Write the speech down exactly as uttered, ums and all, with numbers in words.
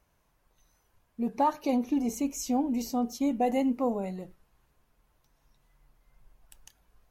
Le parc inclut des sections du sentier Baden-Powell.